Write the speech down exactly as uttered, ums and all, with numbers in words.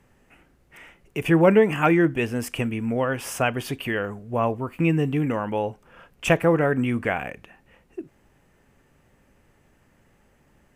If you're wondering how your business can be more cyber secure while working in the new normal, check out our new guide.